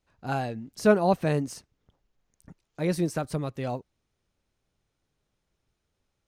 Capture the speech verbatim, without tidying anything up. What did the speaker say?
Um, so on offense, I guess we can stop talking about the